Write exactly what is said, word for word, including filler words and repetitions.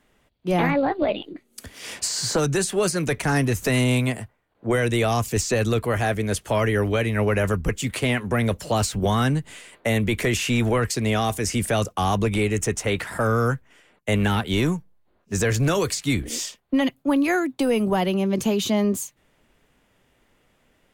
Yeah. And I love weddings. So this wasn't the kind of thing where the office said, look, we're having this party or wedding or whatever, but you can't bring a plus one. And because she works in the office, he felt obligated to take her and not you? There's no excuse. No, when you're doing wedding invitations,